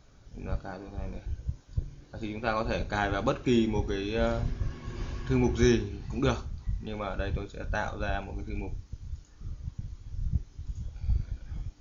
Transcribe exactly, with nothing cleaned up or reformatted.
chúng ta cài cái này này. Thì chúng ta có thể cài vào bất kỳ một cái thư mục gì cũng được, nhưng mà ở đây tôi sẽ tạo ra một cái thư mục